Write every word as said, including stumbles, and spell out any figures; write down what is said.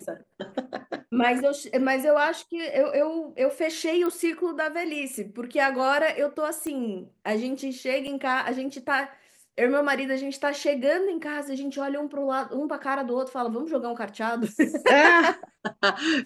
Mas eu, mas eu acho que eu, eu, eu fechei o ciclo da velhice, porque agora eu tô assim, a gente chega em casa, a gente tá, eu e meu marido, a gente tá chegando em casa, a gente olha um pro lado, um pra cara do outro e fala, vamos jogar um carteado? É.